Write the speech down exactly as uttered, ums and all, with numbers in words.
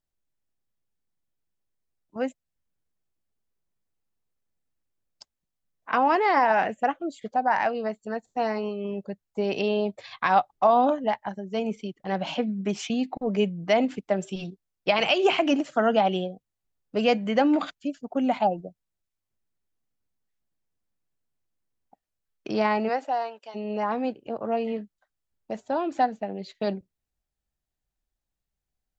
بُص هو أنا الصراحة مش متابعة أوي، بس مثلًا كنت إيه ع آه، لأ، إزاي نسيت، أنا باحب شيكو جدًا في التمثيل، يعني أي حاجة ليه اتفرّجي عليها، بجد دمه خفيف في كل حاجة. يعني مثلًا كان عامل إيه قريب، بس هو مسلسل مش فيلم.